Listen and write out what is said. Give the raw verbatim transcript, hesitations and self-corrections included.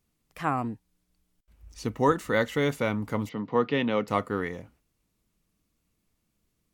com. Support for X-Ray F M comes from Porque no Taqueria.